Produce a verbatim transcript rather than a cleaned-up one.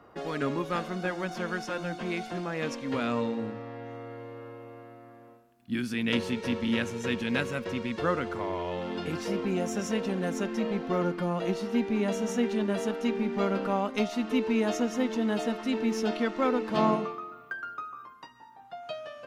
Bueno, move on from there when server-side learn P H P MySQL. Using H T T P, S S H, and S F T P protocol. H T T P, S S H, and S F T P protocol. H T T P, S S H, and S F T P protocol. H T T P, S S H, and S F T P secure protocol.